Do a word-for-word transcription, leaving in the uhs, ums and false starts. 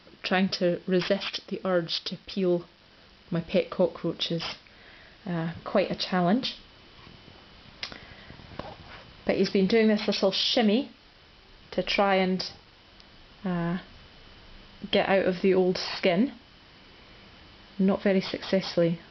trying to resist the urge to peel my pet cockroaches. Uh, quite a challenge. But he's been doing this little shimmy to try and uh, get out of the old skin. Not very successfully.